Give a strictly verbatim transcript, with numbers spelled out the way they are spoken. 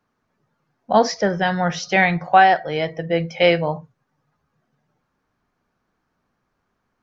Most of them were staring quietly at the big table.